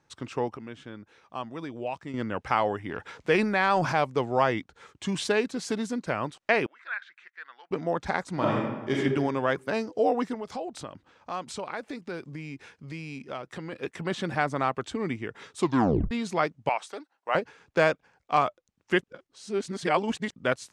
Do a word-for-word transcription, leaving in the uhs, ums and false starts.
Control Commission um, really walking in their power here. They now have the right to say to cities and towns, hey, we can actually kick in a little bit more tax money if you're doing the right thing, or we can withhold some. Um, so I think that the the uh, com commission has an opportunity here. So there are cities like Boston, right, that uh, that's